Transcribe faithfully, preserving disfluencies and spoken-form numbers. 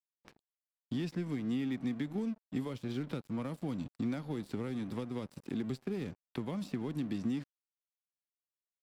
Если вы не элитный бегун и ваш результат в марафоне не находится в районе два двадцать или быстрее, то вам сегодня без них